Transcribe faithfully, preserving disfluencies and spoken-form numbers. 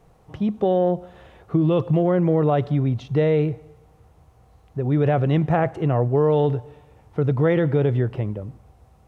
people who look more and more like you each day, that we would have an impact in our world for the greater good of your kingdom.